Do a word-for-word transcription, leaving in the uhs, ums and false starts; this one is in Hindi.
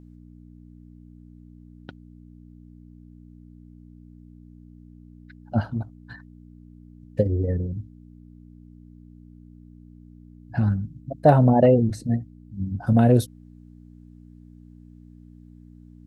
सही है। हाँ, मतलब हमारे उसमें हमारे उस